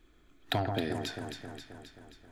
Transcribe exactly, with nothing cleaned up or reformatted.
Tempête.